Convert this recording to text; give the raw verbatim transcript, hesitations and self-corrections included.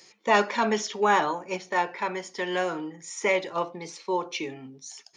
Thou comest well if thou comest alone, said of misfortunes.